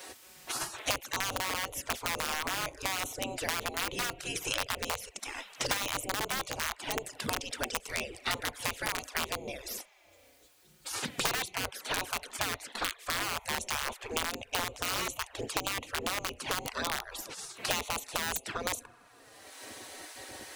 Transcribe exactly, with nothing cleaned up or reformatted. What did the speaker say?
It's nine minutes before the hour. You're listening to Urban Radio, K C A W S. Today is Monday, July tenth, twenty twenty-three. I'm Brooke Pfeiffer with Raven News. Petersburg's traffic jams caught fire Thursday afternoon in delays that continued for nearly ten hours. K F S Q's Thomas